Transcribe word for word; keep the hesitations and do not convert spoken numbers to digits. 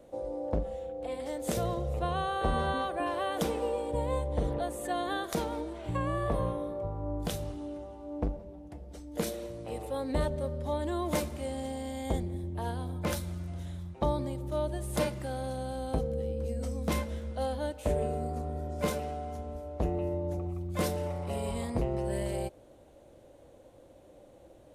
I'm at the point of waking out, only for the sake of you, a truth in play.